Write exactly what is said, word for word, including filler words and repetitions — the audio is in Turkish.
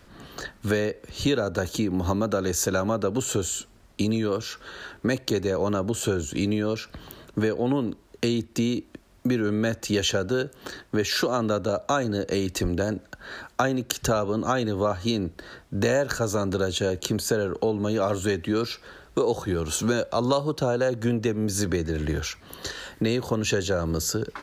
Ve Hira'daki Muhammed Aleyhisselam'a da bu söz iniyor. Mekke'de ona bu söz iniyor ve onun eğittiği bir ümmet yaşadı ve şu anda da aynı eğitimden, aynı kitabın, aynı vahyin değer kazandıracağı kimseler olmayı arzu ediyor ve okuyoruz. Ve Allahu Teala gündemimizi belirliyor. Neyi konuşacağımızı,